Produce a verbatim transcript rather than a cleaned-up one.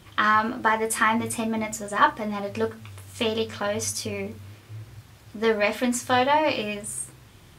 Um, by the time the ten minutes was up and that it looked fairly close to the reference photo is